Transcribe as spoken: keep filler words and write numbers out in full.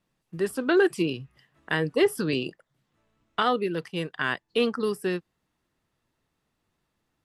disability. And this week, I'll be looking at inclusive